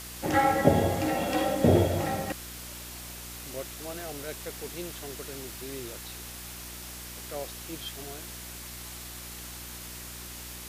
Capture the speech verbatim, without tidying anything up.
বর্তমানে আমরা একটা কঠিন সংকটের মধ্যে দিয়ে যাচ্ছি, একটা অস্থির সময়।